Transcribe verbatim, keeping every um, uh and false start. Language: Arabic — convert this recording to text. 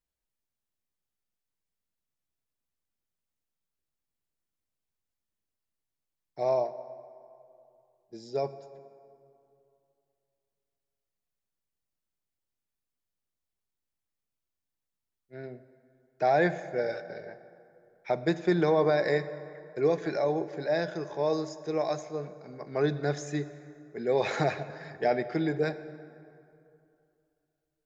اه بالظبط. مم. انت عارف، آه، حبيت فيه اللي هو بقى ايه، اللي هو في الأول في الاخر خالص طلع اصلا م- مريض نفسي، اللي هو يعني كل ده.